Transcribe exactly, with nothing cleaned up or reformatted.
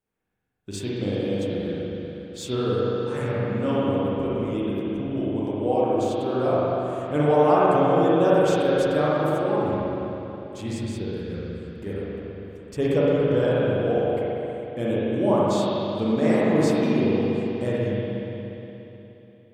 The sick man answered, Sir, I have no one to put me into the pool when the water is stirred up, and while I'm going, another steps down before me. Jesus said to him, Get up, take up your bed and walk. And at once the man was healed, and he